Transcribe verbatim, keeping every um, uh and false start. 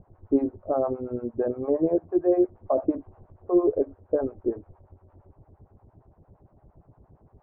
is on the menu today, but it's too expensive.